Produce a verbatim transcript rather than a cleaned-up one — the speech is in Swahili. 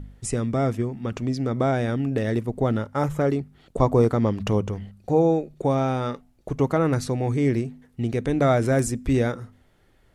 jinsi ambavyo matumizi mabaya ya muda yalivyokuwa na athari kwako wewe kama mtoto. Kwa kwa kutokana na somo hili, ningependa wazazi pia